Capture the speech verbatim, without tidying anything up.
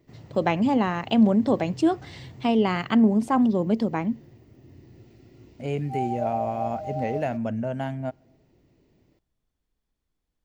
Thổi bánh hay là em muốn thổi bánh trước, hay là ăn uống xong rồi mới thổi bánh? Em thì ờ, em nghĩ là mình nên ăn